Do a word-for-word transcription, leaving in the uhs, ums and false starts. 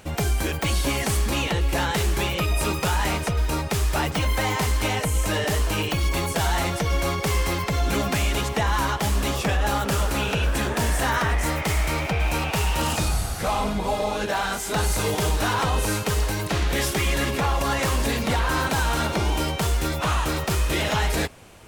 Für dich ist mir kein Weg zu weit, bei dir vergesse ich die Zeit. Nur bin ich da und ich höre nur, wie du sagst: Komm, hol das Lasso raus, wir spielen Cowboy und Indianer.